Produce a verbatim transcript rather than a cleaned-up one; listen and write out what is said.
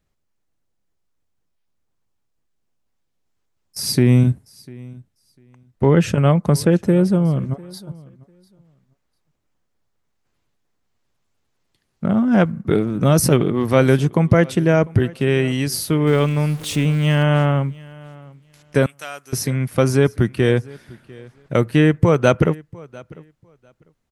Sim. Poxa, não, com certeza, mano. Nossa. Não, é, nossa, valeu de compartilhar, porque isso eu não tinha tentado assim fazer, porque é o que, pô, dá pra